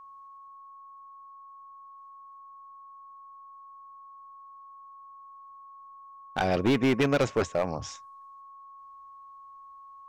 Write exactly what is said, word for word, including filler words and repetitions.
A ver, di, di, di una respuesta, vamos.